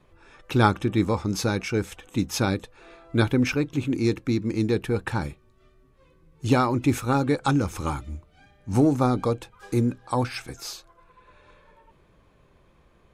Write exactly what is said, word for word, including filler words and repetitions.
klagte die Wochenzeitschrift Die Zeit nach dem schrecklichen Erdbeben in der Türkei. Ja, und die Frage aller Fragen: Wo war Gott in Auschwitz?